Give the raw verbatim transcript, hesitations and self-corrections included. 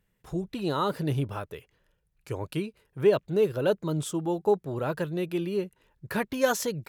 फूटी आँख नहीं भाते क्योंकि वे अपने गलत मंसूबों को पूरा करने के लिए घटिया से